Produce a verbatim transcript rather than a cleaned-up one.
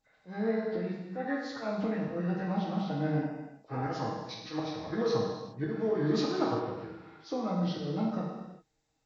えーっと、いっかげつかんとにかく追い立て回しましたね。これ皆さん知ってました？有村さん、入部を許されなかったって。そうなんですよ。なんか、